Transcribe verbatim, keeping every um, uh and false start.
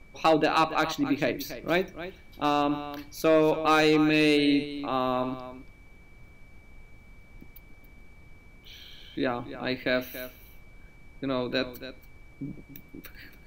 how the app actually behaves, right? Um, so I may, um, yeah, I have, you know, that